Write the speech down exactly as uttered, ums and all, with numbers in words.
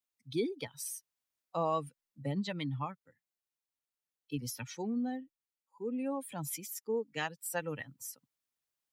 Gigas av Benjamin Harper. Illustrationer Julio Francisco Garza Lorenzo.